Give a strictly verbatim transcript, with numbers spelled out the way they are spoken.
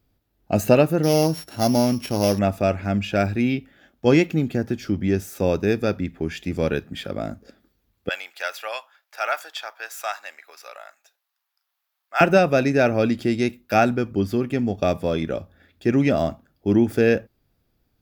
از طرف راست همان چهار نفر همشهری با یک نیمکت چوبی ساده و بی پشتی وارد می شوند و نیمکت را طرف چپ صحنه می گذارند. مرد اولی در حالی که یک قلب بزرگ مقوایی را که روی آن حروف